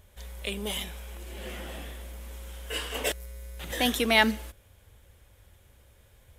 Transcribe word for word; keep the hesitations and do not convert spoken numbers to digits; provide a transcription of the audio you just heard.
Amen. Thank you, ma'am.